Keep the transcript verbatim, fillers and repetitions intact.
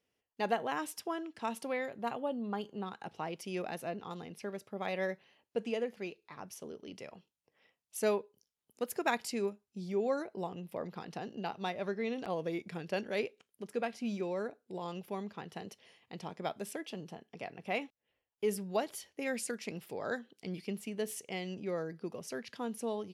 Now that last one, Cost-Aware, that one might not apply to you as an online service provider, but the other three absolutely do. So let's go back to your long form content, not my Evergreen and Elevate content, right? Let's go back to your long form content and talk about the search intent again, okay? Is what they are searching for, and you can see this in your Google Search Console,